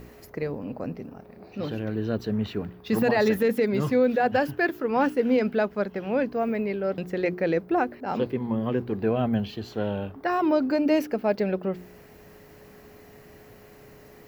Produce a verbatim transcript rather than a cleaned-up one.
scriu în continuare. Nu să realizați emisiuni. Și frumoase. Să realizezi emisiuni, da, dar sper frumoase, mie îmi plac foarte mult, oamenilor înțeleg că le plac. Da. Să fim alături de oameni și să... Da, mă gândesc că facem lucruri